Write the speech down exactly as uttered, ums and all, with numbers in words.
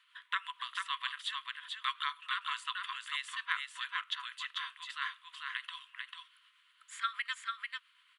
tăng một bậc so với lần trước. Báo cáo cũng đã mở rộng phạm vi xếp hạng với một trăm chín mươi quốc gia, quốc gia lãnh thổ, lãnh thổ. So với năm, so với năm.